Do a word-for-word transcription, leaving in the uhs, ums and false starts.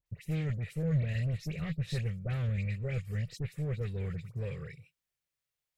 Fear before men is the opposite of bowing in reverence before the Lord of glory.